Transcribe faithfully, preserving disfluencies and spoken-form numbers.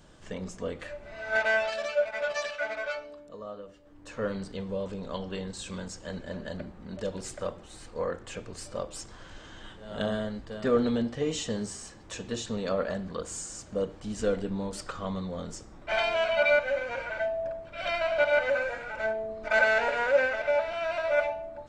things like a lot of turns involving all the instruments and, and, and double stops or triple stops. And uh, the ornamentations traditionally are endless, but these are the most common ones.